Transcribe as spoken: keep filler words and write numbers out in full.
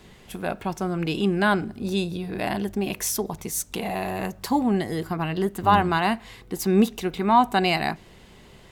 Jag tror vi har pratat om det innan, ger ju en lite mer exotisk ton i champagne, lite varmare, mm. lite som mikroklimat där nere.